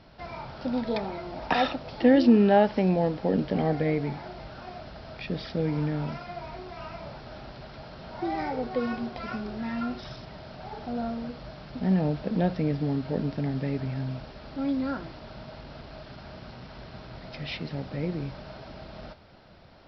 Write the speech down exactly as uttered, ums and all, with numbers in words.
There's nothing more important than our baby. Just so you know. We have a baby kitten mouse. Hello. I know, but nothing is more important than our baby, honey. Why not? Because she's our baby.